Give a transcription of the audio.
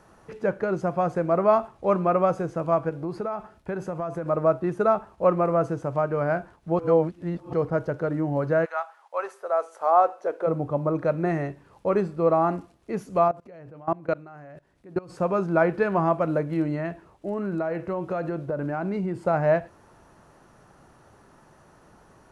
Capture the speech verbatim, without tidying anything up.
चक्कर सफ़ा से मरवा और मरवा से सफ़ा फिर दूसरा, फिर सफ़ा से मरवा तीसरा और मरवा से सफ़ा जो है वो जो चौथा चक्कर यूँ हो जाएगा। और इस तरह सात चक्कर मुकम्मल करने हैं। और इस दौरान इस बात का एहतमाम करना है कि जो सब्ज़ लाइटें वहाँ पर लगी हुई हैं उन लाइटों का जो दरमियानी हिस्सा है